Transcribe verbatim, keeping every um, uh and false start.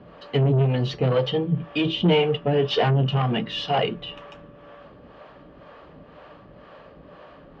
in the human skeleton, each named by its anatomic site.